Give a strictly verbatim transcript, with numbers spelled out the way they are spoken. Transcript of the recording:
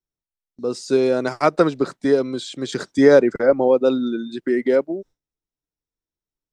بس يعني حتى مش باختيار، مش مش اختياري، فاهم؟ هو ده اللي الجي بي اي جابه.